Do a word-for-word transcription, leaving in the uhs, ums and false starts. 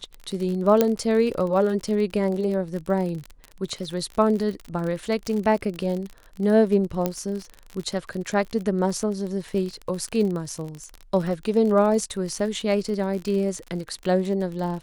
to the involuntary or voluntary ganglia of the brain, which has responded by reflecting back again nerve impulses which have contracted the muscles of the feet or skin muscles, or have given rise to associated ideas and explosion of laughter.